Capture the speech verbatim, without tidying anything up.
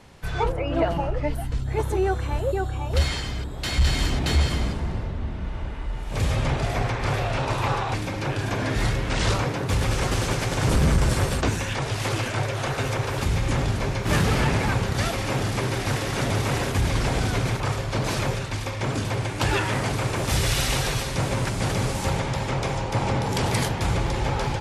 Chris, are you no. okay? Chris, Chris, are you okay? You okay?